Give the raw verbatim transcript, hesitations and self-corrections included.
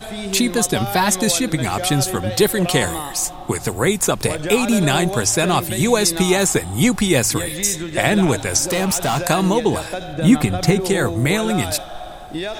Cheapest and fastest shipping options from different carriers, with rates up to eighty-nine percent off U S P S and U P S rates. And with the Stamps dot com mobile app, you can take care of mailing and